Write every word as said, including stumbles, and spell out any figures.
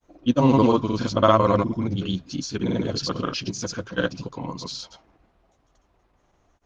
I download serbavano alcuni diritti, sebbene ne avessero la licenza Creative Commons.